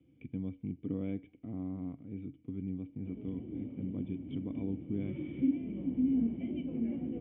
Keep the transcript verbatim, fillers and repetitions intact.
ten vlastní projekt a je zodpovědný vlastně za to, jak ten budget třeba alokuje.